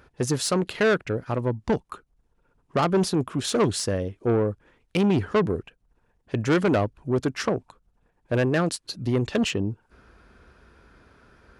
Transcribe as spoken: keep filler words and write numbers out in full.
as if some character out of a book, Robinson Crusoe, say, or Amy Herbert, had driven up with a trunk and announced the intention